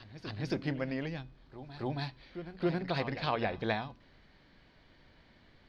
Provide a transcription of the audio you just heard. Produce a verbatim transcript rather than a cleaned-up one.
ให้สุดพิมพ์วันนี้หรือยังรู้ไหมรู้ไหมเรื่องนั้นกลายเป็นข่าวใหญ่ไปแล้ว